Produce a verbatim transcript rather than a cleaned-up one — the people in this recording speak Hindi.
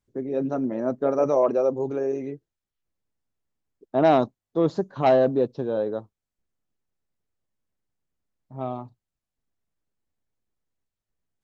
क्योंकि इंसान मेहनत करता है तो और ज्यादा भूख लगेगी, है ना। तो इससे खाया भी अच्छा जाएगा। हाँ